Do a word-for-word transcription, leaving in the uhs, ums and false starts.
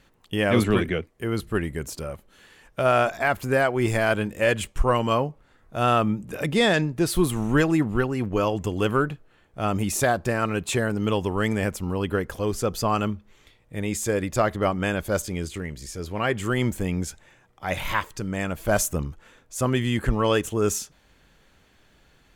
Yeah, it, it was, was really pretty, good. It was pretty good stuff. Uh, after that, we had an Edge promo. Um, again, this was really, really well delivered. Um, he sat down in a chair in the middle of the ring. They had some really great close-ups on him. And he said, he talked about manifesting his dreams. He says, when I dream things, I have to manifest them. Some of you can relate to this.